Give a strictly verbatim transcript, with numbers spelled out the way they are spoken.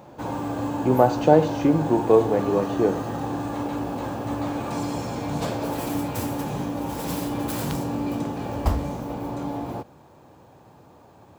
You must try shrimp grouper when you are here.